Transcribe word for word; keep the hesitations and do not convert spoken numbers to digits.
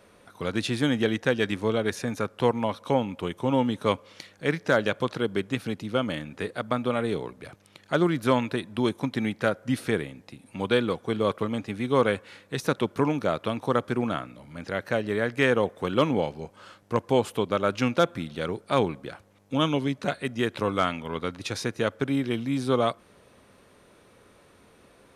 Con la decisione di Alitalia di volare senza tornaconto economico, Air potrebbe definitivamente abbandonare Olbia. All'orizzonte due continuità differenti. Un modello, quello attualmente in vigore, è stato prolungato ancora per un anno, mentre a Cagliari e Alghero quello nuovo, proposto dalla Giunta Pigliaru a Olbia. Una novità è dietro l'angolo. Dal diciassette aprile l'isola